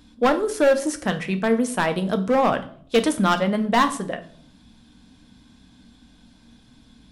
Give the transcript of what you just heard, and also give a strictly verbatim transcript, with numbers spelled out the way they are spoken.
One who serves his country by residing abroad, yet is not an ambassador.